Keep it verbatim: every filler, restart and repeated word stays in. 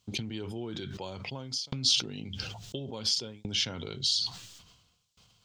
can be avoided by applying sunscreen or by staying in the shadows.